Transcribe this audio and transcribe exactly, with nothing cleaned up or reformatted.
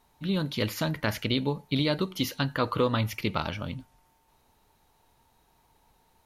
Biblion kiel sankta skribo, ili adoptis ankaŭ kromajn skribaĵojn.